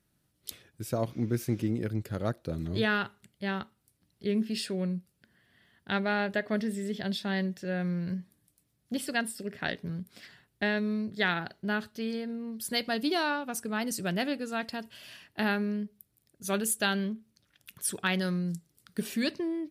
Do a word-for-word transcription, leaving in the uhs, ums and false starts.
Ist ja auch ein bisschen gegen ihren Charakter, ne? Ja, ja, irgendwie schon. Aber da konnte sie sich anscheinend ähm, nicht so ganz zurückhalten. Ähm, ja, nachdem Snape mal wieder was Gemeines über Neville gesagt hat, ähm, soll es dann zu einem geführten